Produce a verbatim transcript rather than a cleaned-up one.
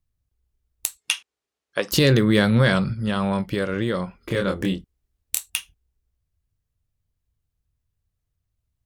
Achiel ewi ang'wen nyang'o piero ariyo kelo abich.